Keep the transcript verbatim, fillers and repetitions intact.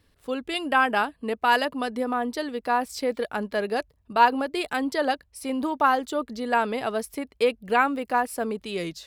फुलपिङ डाँडा नेपालक मध्यमाञ्चल विकास क्षेत्र अन्तर्गत बागमती अञ्चलक सिन्धुपाल्चोक जिलामे अवस्थित एक ग्राम विकास समिति अछि।